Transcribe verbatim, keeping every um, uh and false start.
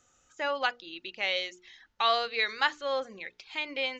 so lucky because all of your muscles and your tendons